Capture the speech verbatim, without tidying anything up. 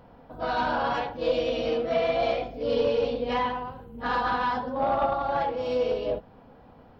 Хаті весілля на дворі,